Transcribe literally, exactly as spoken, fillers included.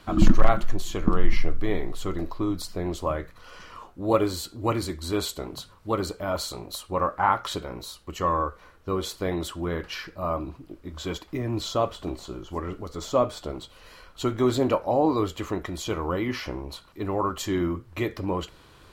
abstract consideration of being. So it includes things like what is what is existence, what is essence, what are accidents, which are those things which um, exist in substances, what are, what's a substance. So it goes into all of those different considerations in order to get the most